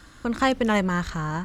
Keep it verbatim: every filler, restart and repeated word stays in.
คนไข้เป็นอะไรมาคะ